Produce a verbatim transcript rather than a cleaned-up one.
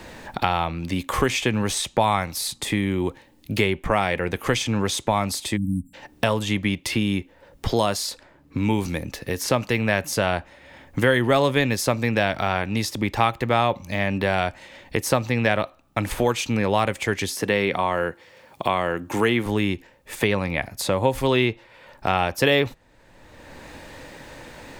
um, the Christian response to gay pride or the Christian response to L G B T plus movement. It's something that's uh, very relevant. It's something that uh, needs to be talked about, and uh, it's something that uh, unfortunately a lot of churches today are are gravely failing at. So hopefully uh, today